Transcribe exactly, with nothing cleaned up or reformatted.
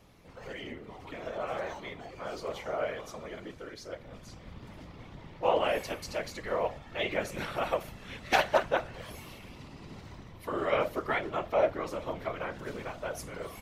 Are you gonna, I mean, might as well try. It's only gonna be thirty seconds. While I attempt to text a girl. Now you guys know how. for, uh, for grinding on five girls at homecoming, I'm really not that smooth.